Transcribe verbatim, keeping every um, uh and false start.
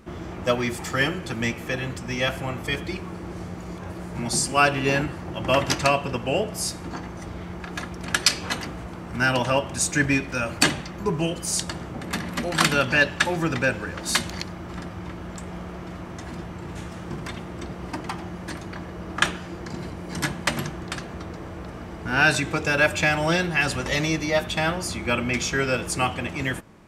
that we've trimmed to make fit into the F one fifty. And we'll slide it in above the top of the bolts. And that'll help distribute the, the bolts over the bed over the bed rails. As you put that F channel in, as with any of the F channels, you've got to make sure that it's not going to interfere